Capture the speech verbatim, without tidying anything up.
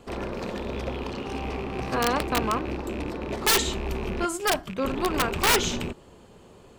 Ha tamam. Koş. Hızlı. Durdurma. Koş.